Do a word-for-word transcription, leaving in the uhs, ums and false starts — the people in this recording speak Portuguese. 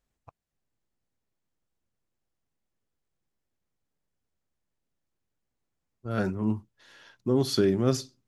Ah, não, não sei, mas.